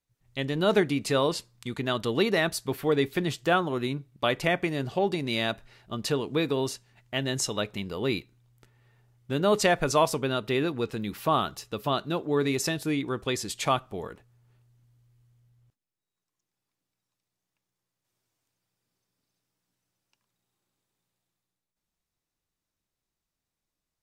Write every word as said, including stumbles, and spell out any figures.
And in other details, you can now delete apps before they finish downloading by tapping and holding the app until it wiggles and then selecting delete. The Notes app has also been updated with a new font. The font Noteworthy essentially replaces Chalkboard.